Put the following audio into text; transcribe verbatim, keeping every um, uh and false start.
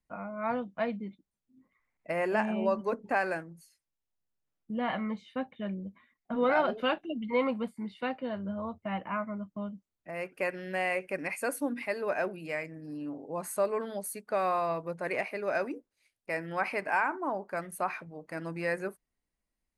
عرب ايدل. آه لا، هو إيه. جود تالنت. لا مش فاكرة ال... هو انا معقول. اتفرجت على البرنامج بس مش فاكرة اللي هو بتاع الاعمى ده خالص. آه كان كان احساسهم حلو قوي، يعني وصلوا الموسيقى بطريقة حلوة قوي. كان واحد اعمى وكان صاحبه كانوا بيعزفوا